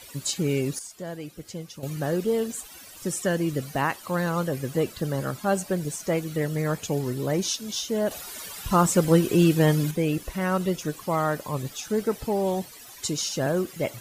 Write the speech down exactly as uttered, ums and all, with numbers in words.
to study potential motives, to study the background of the victim and her husband, the state of their marital relationship, possibly even the poundage required on the trigger pull to show that